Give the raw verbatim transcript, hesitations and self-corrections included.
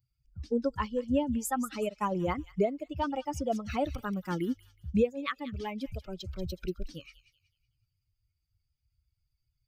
untuk akhirnya bisa meng-hire kalian, dan ketika mereka sudah meng-hire pertama kali, biasanya akan berlanjut ke project-project berikutnya.